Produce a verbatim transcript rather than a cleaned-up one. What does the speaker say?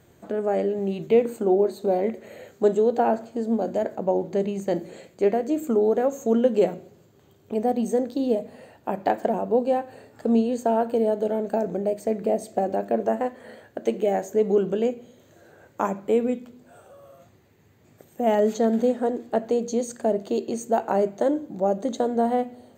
After while kneaded floor swelled, Manjot asked his mother about the reason. ਜਿਹੜਾ ਜੀ floor है वो full गया, ਇਹਦਾ रीज़न की है? आटा खराब हो गया। खमीर साह ਕਿਰਿਆ ਦੌਰਾਨ ਕਾਰਬਨ ਡਾਈਆਕਸਾਈਡ ਗੈਸ ਪੈਦਾ ਕਰਦਾ ਹੈ ਅਤੇ ਗੈਸ ਦੇ ਬੁਲਬੁਲੇ ਆਟੇ ਵਿੱਚ फैल जाते हैं, जिस करके इसका आयतन वध जाता है।